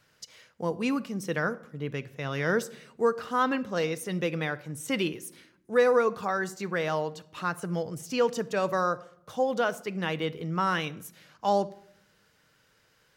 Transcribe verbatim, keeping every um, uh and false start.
What we would consider pretty big failures were commonplace in big American cities. Railroad cars derailed, pots of molten steel tipped over, coal dust ignited in mines, all